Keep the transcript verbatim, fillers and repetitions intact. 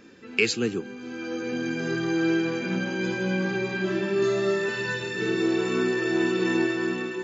És la llum.